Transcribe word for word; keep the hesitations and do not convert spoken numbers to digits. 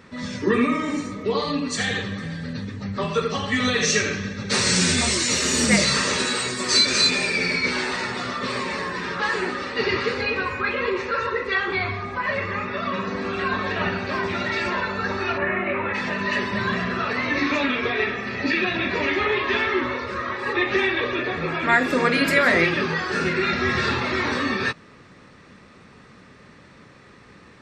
Remove one-tenth of the population. We're getting stronger down here. Martha, what are you doing?